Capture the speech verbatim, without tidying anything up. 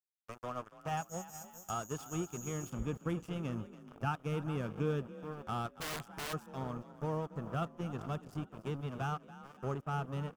Going over to Chapel uh, this week and hearing some good preaching, and Doc gave me a good uh, course on choral conducting, as much as he can give me in about forty-five minutes.